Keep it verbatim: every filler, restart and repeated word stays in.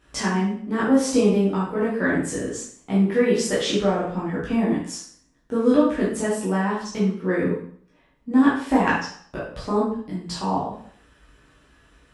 Time, notwithstanding awkward occurrences and griefs that she brought upon her parents, the little princess laughed and grew, not fat, but plump and tall.